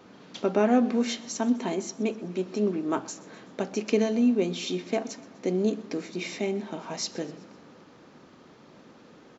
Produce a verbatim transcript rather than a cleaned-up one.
Barbara Bush sometimes made biting remarks, particularly when she felt the need to defend her husband.